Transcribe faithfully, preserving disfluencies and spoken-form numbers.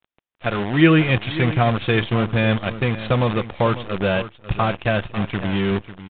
Had a really interesting conversation with him. I think some of the parts of that podcast interview